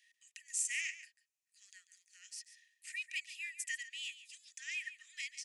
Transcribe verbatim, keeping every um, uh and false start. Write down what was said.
Open the sack, called out Little Klaus. Creep in here instead of me and you will die in a moment.